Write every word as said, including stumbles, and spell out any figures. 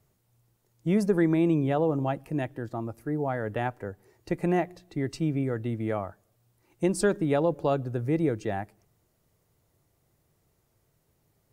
Use the remaining yellow and white connectors on the three wire adapter to connect to your T V or D V R. Insert the yellow plug to the video jack